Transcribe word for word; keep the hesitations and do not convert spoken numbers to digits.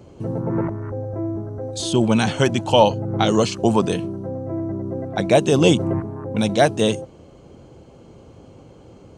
So when I heard the call, I rushed over there. I got there late. When I got there,